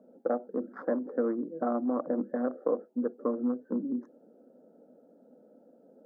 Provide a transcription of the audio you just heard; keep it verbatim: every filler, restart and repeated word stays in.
sub-infantry armor and air force deployments in East